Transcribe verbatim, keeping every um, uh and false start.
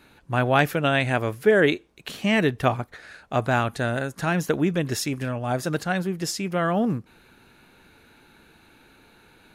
My wife and I have a very candid talk about uh, times that we've been deceived in our lives and the times we've deceived our own